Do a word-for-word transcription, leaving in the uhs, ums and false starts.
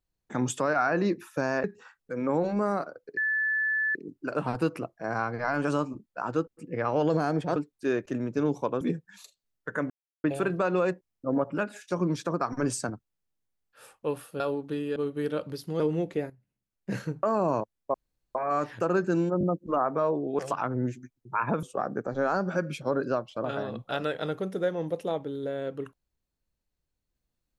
كان مستواي عالي، ف ان هم لا هتطلع يا جدعان، مش عايز اطلع، هتطلع يا جدعان والله ما مش عارف كلمتين وخلاص بيها. فكان بيتفرد بقى اللي هو ايه، لو ما طلعتش مش هتاخد مش هتاخد اعمال السنه. اوف، او بي بي بيسموه يوموك يعني. اه فاضطريت ان انا اطلع بقى اه واطلع مش مش حافظ وعديت، عشان انا ما بحبش حوار الاذاعه بصراحه يعني. اه انا انا كنت دايما بطلع بال